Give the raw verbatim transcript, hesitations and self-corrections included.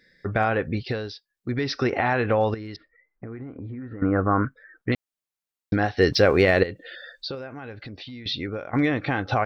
about it because we basically added all these and we didn't use any of them. We didn't use the methods that we added. So that might have confused you, but I'm going to kind of talk